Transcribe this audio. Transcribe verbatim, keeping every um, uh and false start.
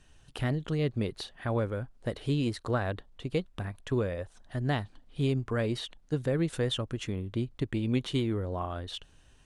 He candidly admits, however, that he is glad to get back to Earth and that he embraced the very first opportunity to be materialized.